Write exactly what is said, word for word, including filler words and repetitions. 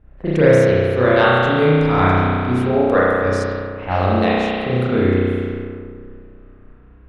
Dressing for an afternoon party before breakfast, Helen Nash concluded.